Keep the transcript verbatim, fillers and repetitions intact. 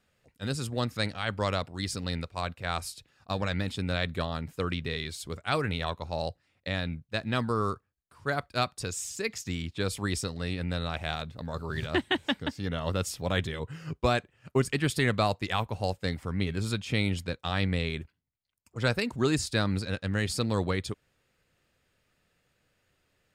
And this is one thing I brought up recently in the podcast uh, when I mentioned that I'd gone thirty days without any alcohol, and that number crept up to sixty just recently, and then I had a margarita because, you know, that's what I do. But what's interesting about the alcohol thing for me, this is a change that I made, which I think really stems in a very similar way to